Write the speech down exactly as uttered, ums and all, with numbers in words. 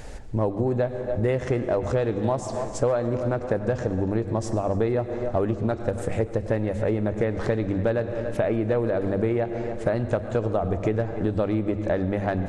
موجودة داخل أو خارج مصر، سواء ليك مكتب داخل جمهورية مصر العربية أو ليك مكتب في حتة تانية في أي مكان خارج البلد في أي دولة أجنبية، فأنت بتخضع بكده لضريبة المهن